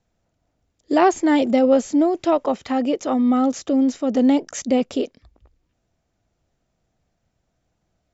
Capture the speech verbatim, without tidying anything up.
Last night there was no talk of targets or milestones for the next decade.